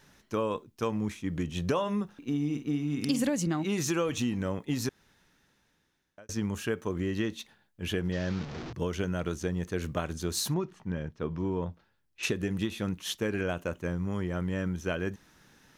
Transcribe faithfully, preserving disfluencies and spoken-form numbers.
to, to musi być dom i... I, I z rodziną. I z rodziną. I z... Muszę powiedzieć, że miałem Boże Narodzenie też bardzo smutne. To było siedemdziesiąt cztery lata temu. Ja miałem zaledwie